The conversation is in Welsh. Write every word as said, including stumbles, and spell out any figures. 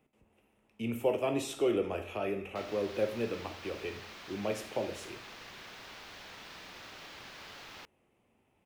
Un ffordd annisgwyl y mae rhai yn rhagweld defnydd y mapio hyn yw maes polisi.